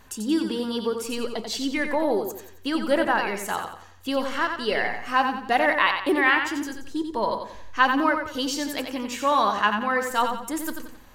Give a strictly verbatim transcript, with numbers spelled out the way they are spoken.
to you being able to achieve your goals, feel good about yourself, feel happier, have better interactions with people, have more patience and control, have more self-discipline,